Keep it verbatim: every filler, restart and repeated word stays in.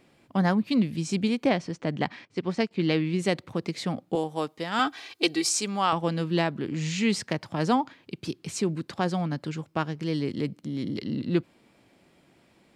On n'a aucune visibilité à ce stade-là. C'est pour ça que le visa de protection européen est de six mois renouvelable jusqu'à trois ans. Et puis, si au bout de trois ans, on n'a toujours pas réglé les, les, les, le